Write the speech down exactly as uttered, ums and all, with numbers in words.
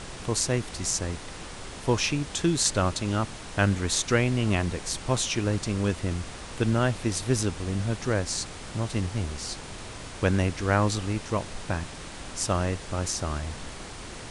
for safety's sake, for she too starting up, and restraining and expostulating with him, the knife is visible in her dress, not in his, when they drowsily drop back, side by side.